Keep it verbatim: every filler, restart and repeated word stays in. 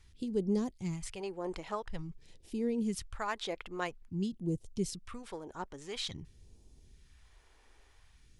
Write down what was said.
He would not ask anyone to help him, fearing his project might meet with disapproval and opposition.